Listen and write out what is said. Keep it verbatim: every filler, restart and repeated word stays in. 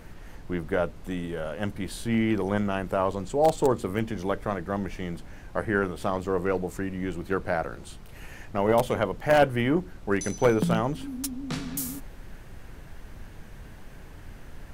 We've got the uh, M P C, the Linn nine thousand, so all sorts of vintage electronic drum machines are here, and the sounds are available for you to use with your patterns. Now we also have a pad view where you can play the sounds.